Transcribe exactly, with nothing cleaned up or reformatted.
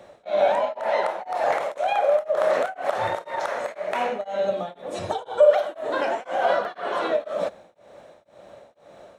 I love the microphone.